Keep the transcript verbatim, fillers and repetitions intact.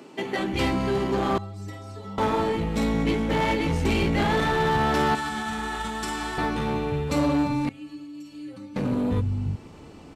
También tu voz es hoy mi felicidad.